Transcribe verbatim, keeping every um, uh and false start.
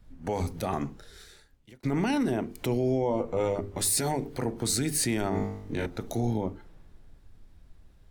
Богдан. Як на мене, то е, ось ця от пропозиція такого